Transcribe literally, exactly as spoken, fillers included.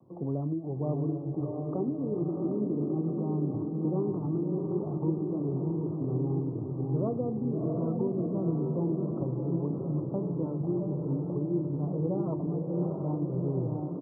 ku bulamu obwa bulijjo. Chameleone yayingira Uganda era ng'amannya ge ag'obuzano Joseph Mayanja. Ragadi ag'obuzano Uganda Kazibwe, musajja agwiriza mu kuyimba era akumaze n'ebbanga lyonna.